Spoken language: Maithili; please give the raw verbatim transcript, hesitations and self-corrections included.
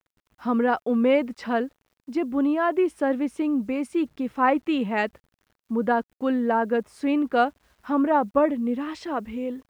हमरा उम्मेद छल जे बुनियादी सर्विसिंग बेसी किफायती होयत, मुदा कुल लागत सुनि कऽ हमरा बड़ निराशा भेल।